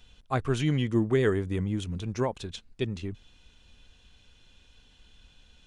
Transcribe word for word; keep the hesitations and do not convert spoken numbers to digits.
I presume you grew weary of the amusement and dropped it, didn't you?